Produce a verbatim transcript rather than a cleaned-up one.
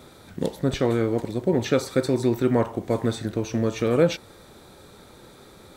Ну, сначала я вопрос запомнил. Сейчас хотел сделать ремарку по относительно того, что мы раньше